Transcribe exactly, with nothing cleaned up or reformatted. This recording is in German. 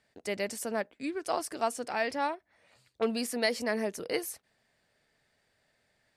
Der Dad ist dann halt übelst ausgerastet, Alter. Und wie es im Märchen dann halt so ist,